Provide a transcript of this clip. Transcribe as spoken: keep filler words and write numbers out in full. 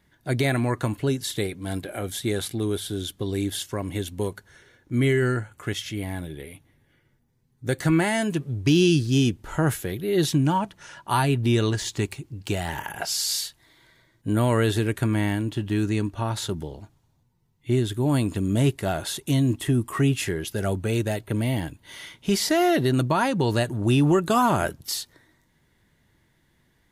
Again, a more complete statement of C S Lewis's beliefs from his book, Mere Christianity. The command, be ye perfect, is not idealistic gas, nor is it a command to do the impossible. He is going to make us into creatures that obey that command. He said in the Bible that we were gods.